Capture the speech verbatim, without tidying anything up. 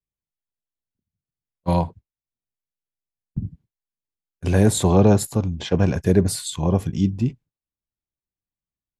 اه، اللي هي الصغيرة يا اسطى، اللي شبه الأتاري بس الصغيرة في الإيد دي.